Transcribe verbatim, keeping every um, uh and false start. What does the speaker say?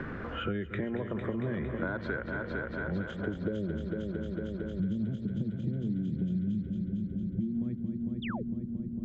So you came looking for me? That's it, that's it, that's it. That's too bad. You might, might, might, might, might.